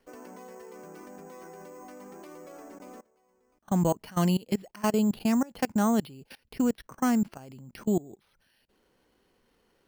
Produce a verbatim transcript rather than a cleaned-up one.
Humboldt County is adding camera technology to its crime-fighting tools.